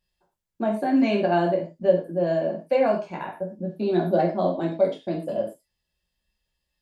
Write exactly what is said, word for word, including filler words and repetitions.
My son named uh, the, the the feral cat, the, the female, who I call my porch princess.